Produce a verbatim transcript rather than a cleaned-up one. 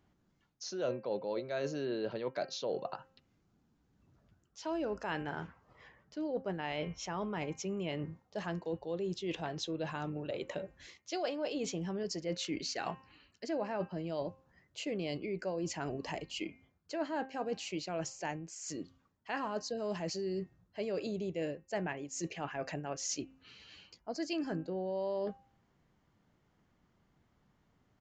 吃人狗狗应该是很有感受吧？超有感啊！就是我本来想要买今年就韩国国立剧团出的《哈姆雷特》，结果因为疫情他们就直接取消，而且我还有朋友去年预购一场舞台剧，结果他的票被取消了三次，还好他最后还是很有毅力的再买一次票，还有看到戏。然后最近很多